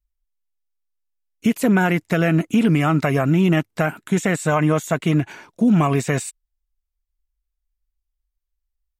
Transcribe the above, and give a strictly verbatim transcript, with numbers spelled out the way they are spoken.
Itse määrittelen ilmiantajan niin, että kyseessä on jossakin kummallisessa